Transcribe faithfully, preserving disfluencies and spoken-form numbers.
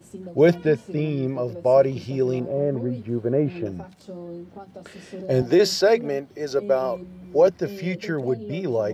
with the theme of body healing and rejuvenation. And this segment is about what the future would be like